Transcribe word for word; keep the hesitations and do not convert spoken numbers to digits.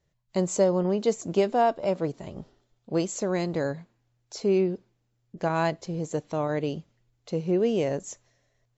And so when we just give up everything, we surrender to God, to His authority, to who He is,